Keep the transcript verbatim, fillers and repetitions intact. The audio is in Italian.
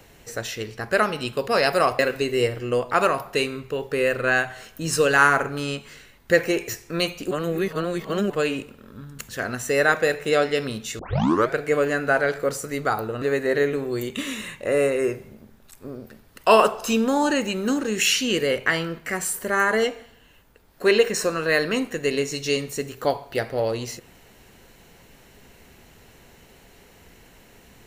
questa scelta, però mi dico, poi avrò per vederlo, avrò tempo per isolarmi, perché metti un un un un poi cioè una sera perché ho gli amici, perché voglio andare al corso di ballo, voglio vedere lui, eh, ho timore di non riuscire a incastrare quelle che sono realmente delle esigenze di coppia poi.